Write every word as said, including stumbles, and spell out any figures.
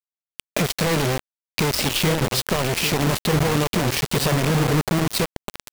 в трейлері Кейсі Чемберс каже, що вона стурбована тому, що ті самі люди блокуються